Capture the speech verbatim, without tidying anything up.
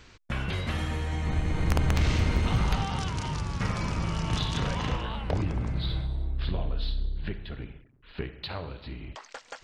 Striker wins. Flawless victory. Fatality.